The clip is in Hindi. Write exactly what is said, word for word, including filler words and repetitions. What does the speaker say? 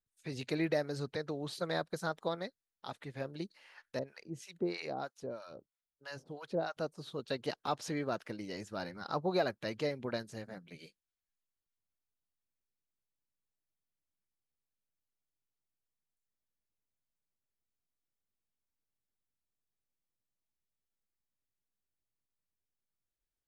फिजिकली डैमेज होते हैं, तो उस समय आपके साथ कौन है? आपकी फैमिली। देन इसी पे आज अ, मैं सोच रहा था, तो सोचा कि आपसे भी बात कर ली जाए इस बारे में। आपको क्या लगता है, क्या इंपोर्टेंस है फैमिली की?